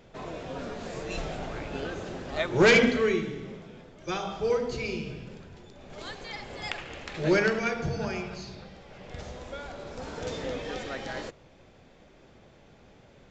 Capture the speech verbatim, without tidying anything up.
Ring three, bout fourteen. Winner by points.